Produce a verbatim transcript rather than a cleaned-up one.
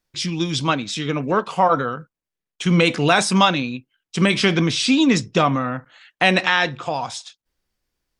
you lose money. So you're going to work harder to make less money to make sure the machine is dumber and add cost